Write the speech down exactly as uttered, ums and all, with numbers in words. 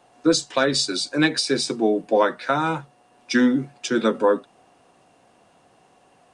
This place is inaccessible by car due to the broken